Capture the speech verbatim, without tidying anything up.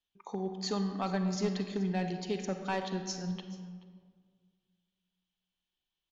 Korruption und organisierte Kriminalität verbreitet sind.